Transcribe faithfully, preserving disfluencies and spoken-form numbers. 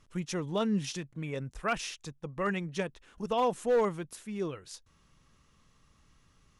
creature lunged at me and thrashed at the burning jet with all four of its feelers.